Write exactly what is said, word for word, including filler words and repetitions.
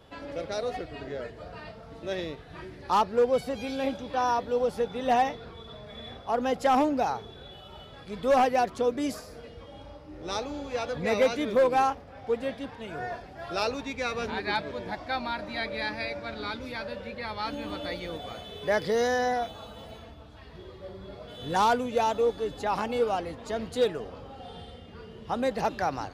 सरकारों से टूट गया? नहीं, आप लोगों से दिल नहीं टूटा, आप लोगों से दिल है। और मैं चाहूँगा कि दो हज़ार चौबीस लालू यादव नेगेटिव होगा, पॉजिटिव नहीं होगा। लालू जी की आवाज़ में आज आपको धक्का मार दिया गया है, एक बार लालू यादव जी की आवाज़ में बताइए वो बात। देखिए, लालू यादव के चाहने वाले चमचे लोग हमें धक्का मार